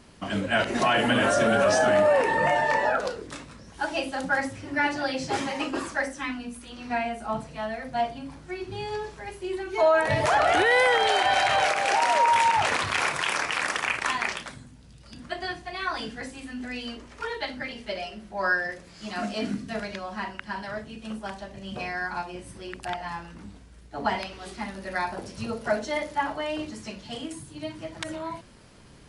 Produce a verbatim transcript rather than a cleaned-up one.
And at five minutes into this thing. Okay, so first, congratulations. I think this is the first time we've seen you guys all together, but you've renewed for season four. uh, but the finale for season three would have been pretty fitting for, you know, if the renewal hadn't come. There were a few things left up in the air, obviously, but um, the wedding was kind of a good wrap-up. Did you approach it that way, just in case you didn't get the renewal?